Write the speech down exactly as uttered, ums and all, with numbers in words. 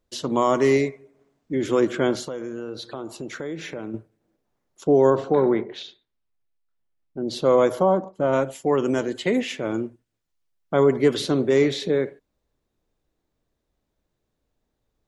Samadhi, usually translated as concentration, for four weeks. And so I thought that for the meditation, I would give some basic